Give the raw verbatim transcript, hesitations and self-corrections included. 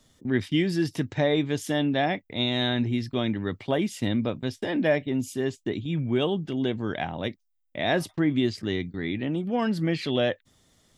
refuses to pay Vasendak, and he's going to replace him. But Vasendak insists that he will deliver Alex as previously agreed, and he warns Michelet